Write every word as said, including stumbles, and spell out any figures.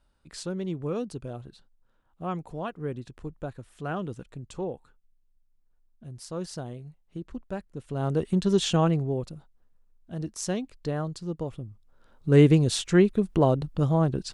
so many words about it. I am quite ready to put back a flounder that can talk." And so saying, he put back the flounder into the shining water, and it sank down to the bottom, leaving a streak of blood behind it.